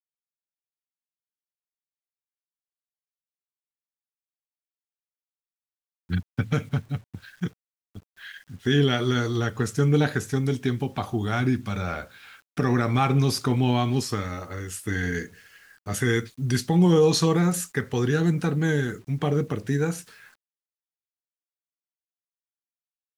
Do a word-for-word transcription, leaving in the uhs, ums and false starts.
Sí, la, la- la cuestión de la gestión del tiempo para jugar y para programarnos cómo vamos a, a, este... Hace, dispongo de dos horas que podría aventarme un par de partidas.